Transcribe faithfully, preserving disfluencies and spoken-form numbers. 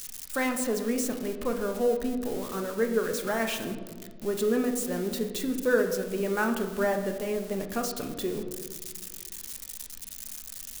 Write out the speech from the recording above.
France has recently put her whole people on a rigorous ration, which limits them to two-thirds of the amount of bread that they have been accustomed to.